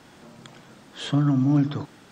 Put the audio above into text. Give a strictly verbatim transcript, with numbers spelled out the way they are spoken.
Sono molto